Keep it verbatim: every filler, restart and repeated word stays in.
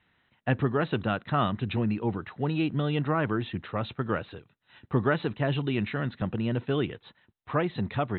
At Progressive dot com to join the over twenty-eight million drivers who trust Progressive. Progressive Casualty Insurance Company and Affiliates. Price and coverage